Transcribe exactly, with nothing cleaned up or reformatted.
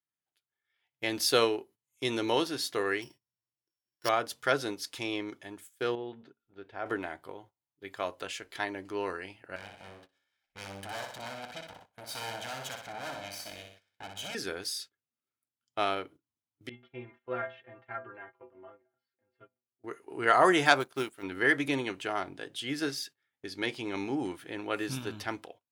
And so in the Moses story, God's presence came and filled the tabernacle. They call it the Shekinah glory, right? And dwelt among the people. And so in John chapter one, we see that Jesus uh, became flesh and tabernacled among us. And so we already have a clue from the very beginning of John that Jesus is making a move in what is hmm. the temple.